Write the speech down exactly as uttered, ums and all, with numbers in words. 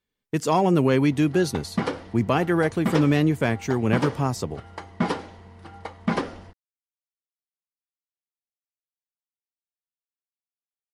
It's all in the way we do business. We buy directly from the manufacturer whenever possible.